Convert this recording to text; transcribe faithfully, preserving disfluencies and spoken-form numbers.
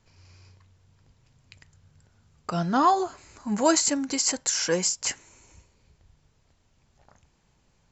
канал восемьдесят шесть